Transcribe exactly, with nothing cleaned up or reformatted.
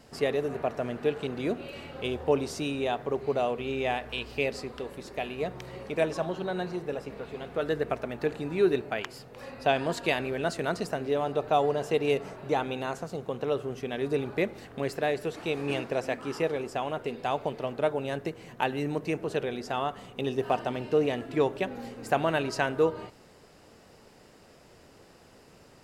Áreas del departamento del Quindío, eh, policía, procuraduría, ejército, fiscalía, y realizamos un análisis de la situación actual del departamento del Quindío y del país. Sabemos que a nivel nacional se están llevando a cabo una serie de amenazas en contra de los funcionarios del I N P E. Muestra de esto es que mientras aquí se realizaba un atentado contra un dragoneante, al mismo tiempo se realizaba en el departamento de Antioquia. Estamos analizando